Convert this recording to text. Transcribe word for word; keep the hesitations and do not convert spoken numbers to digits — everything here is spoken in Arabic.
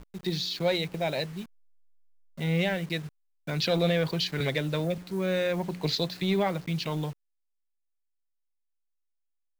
كنت شويه كده على قدي إيه يعني كده. فان شاء الله ناوي اخش في المجال دوت و- واخد كورسات فيه واعلى فيه ان شاء الله.